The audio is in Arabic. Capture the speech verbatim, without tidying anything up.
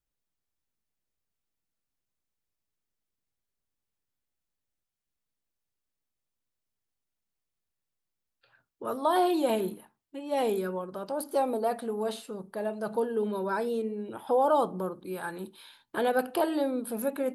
والله هي هي هي هي برضه هتعوز تعمل اكل ووش والكلام ده كله مواعين حوارات برضه يعني. انا بتكلم في فكرة